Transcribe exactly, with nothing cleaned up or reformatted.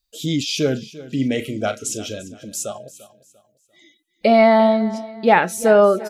he should be making that decision himself. And yeah, so